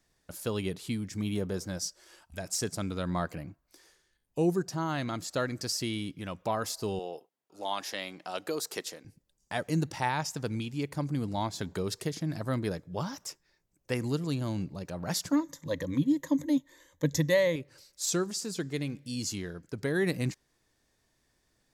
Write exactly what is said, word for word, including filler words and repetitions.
affiliate, huge media business that sits under their marketing. Over time, I'm starting to see, you know, Barstool launching a ghost kitchen. In the past, if a media company would launch a ghost kitchen, everyone would be like, what? They literally own like a restaurant, like a media company? But today, services are getting easier. The barrier to entry